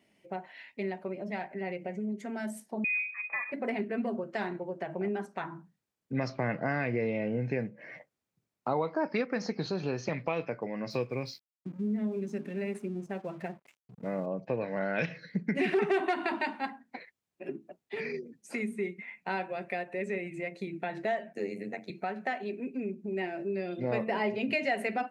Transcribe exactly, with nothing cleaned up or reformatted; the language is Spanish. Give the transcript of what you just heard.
en la comida, o sea, la arepa es mucho más común que, por ejemplo, en Bogotá. En Bogotá comen más pan. Más pan, ah, ya, ya, ya entiendo. Aguacate, yo pensé que ustedes le decían palta como nosotros. No, nosotros le decimos aguacate. No, todo mal. Sí, sí, aguacate se dice aquí, palta, tú dices aquí palta y mm, mm, no, no, no, pues alguien que ya sepa